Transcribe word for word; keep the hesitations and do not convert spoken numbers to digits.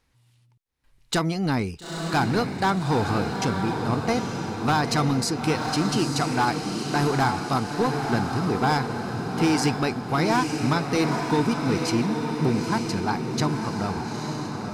Trong những ngày cả nước đang hồ hởi chuẩn bị đón Tết và chào mừng sự kiện chính trị trọng đại Đại hội Đảng toàn quốc lần thứ mười ba, thì dịch bệnh quái ác mang tên Covid mười chín bùng phát trở lại trong cộng đồng.